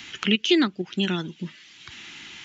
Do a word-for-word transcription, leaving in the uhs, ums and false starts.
Включи на кухне радугу.